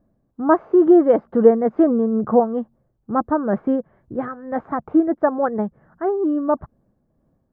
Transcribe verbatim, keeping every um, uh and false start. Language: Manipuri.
ꯃꯁꯤꯒꯤ ꯔꯦꯁꯇꯨꯔꯦꯟꯠ ꯑꯁꯤ ꯅꯤꯟ ꯈꯣꯡꯏ꯫ ꯃꯐꯝ ꯑꯁꯤ ꯌꯥꯝꯅ ꯁꯥꯊꯤꯅ ꯆꯃꯣꯠꯅꯩ꯫ ꯑꯩ ꯃꯐꯝ